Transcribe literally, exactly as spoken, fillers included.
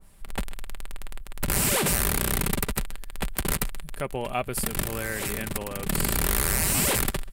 A couple opposite polarity envelopes.